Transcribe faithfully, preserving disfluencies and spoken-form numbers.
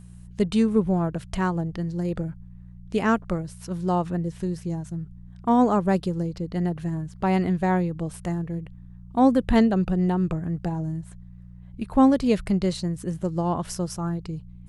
the due reward of talent and labor, the outbursts of love and enthusiasm, all are regulated in advance by an invariable standard. All depend upon number and balance. Equality of conditions is the law of society.